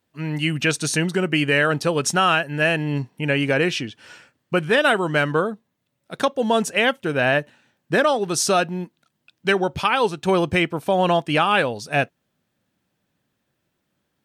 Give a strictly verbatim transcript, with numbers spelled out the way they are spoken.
you just assume is going to be there until it's not, and then, you know, you got issues. But then I remember a couple months after that, then all of a sudden, there were piles of toilet paper falling off the aisles at